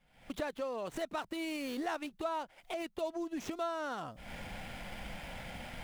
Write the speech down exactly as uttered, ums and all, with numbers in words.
Muchachos, c'est parti, la victoire est au bout du chemin.